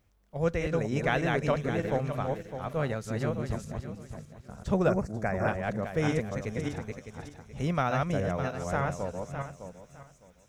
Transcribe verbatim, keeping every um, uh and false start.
我哋理解呢個嘅方法，都係有少少唔同。粗略估計係一個非正式嘅機場，起碼咧咁有三個。